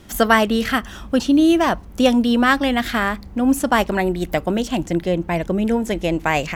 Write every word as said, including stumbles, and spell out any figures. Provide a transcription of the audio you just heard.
สบายดีค่ะโอ้ยที่นี่แบบเตียงดีมากเลยนะคะนุ่มสบายกำลังดีแต่ก็ไม่แข็งจนเกินไปแล้วก็ไม่นุ่มจนเกินไปค่ะ